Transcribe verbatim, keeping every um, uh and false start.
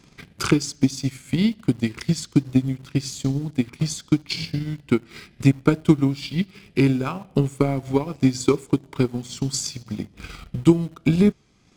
très spécifiques, des risques de dénutrition, des risques de chute, des pathologies. Et là, on va avoir des offres de prévention ciblées. Donc, les